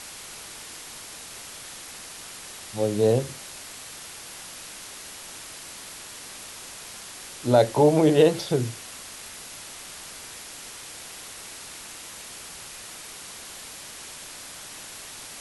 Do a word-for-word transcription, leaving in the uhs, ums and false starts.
Muy bien. La Q, muy bien.